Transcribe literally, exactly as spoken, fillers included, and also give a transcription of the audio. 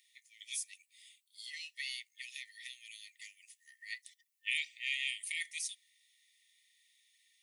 if you're listening, you'll be, you'll have your helmet on going for it, right? Yeah, yeah, yeah. In fact, this will